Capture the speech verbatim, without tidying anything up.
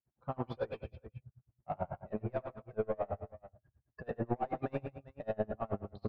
conversation. Uh, and we have a bit of a, an enlightening and um,